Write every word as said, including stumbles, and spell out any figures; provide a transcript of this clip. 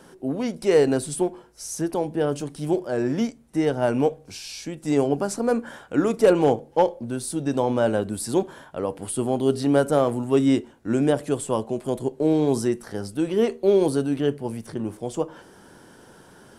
week-end. Ce sont ces températures qui vont littéralement chuter. On repassera même localement en dessous des normales de saison. Alors pour ce vendredi matin, vous le voyez, le mercure sera compris entre onze et treize degrés. onze degrés pour Vitry-le-François.